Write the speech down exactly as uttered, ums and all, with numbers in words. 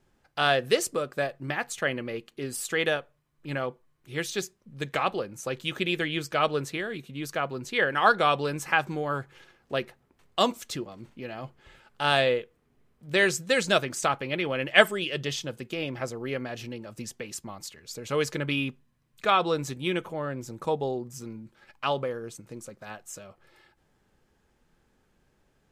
Uh, this book that Matt's trying to make is straight up, you know, here's just the goblins. Like, you could either use goblins here, or you could use goblins here. And our goblins have more, like, oomph to them, you know? Uh, there's there's nothing stopping anyone. And every edition of the game has a reimagining of these base monsters. There's always going to be goblins and unicorns and kobolds and owlbears and things like that. So